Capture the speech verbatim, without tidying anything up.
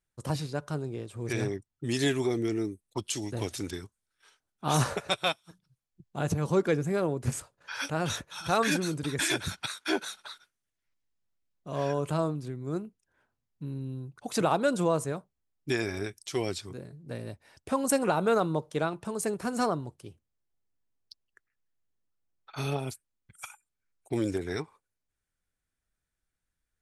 다시 시작하는 게 좋으세요? 예, 미래로 가면은 곧 죽을 것 네. 같은데요. 아, 아, 제가 거기까지 생각을 못해서. 다, 다음 질문 드리겠습니다. 어, 다음 질문. 음, 혹시 라면 좋아하세요? 네, 좋아죠. 네, 네, 네. 평생 라면 안 먹기랑 평생 탄산 안 먹기. 아, 고민되네요.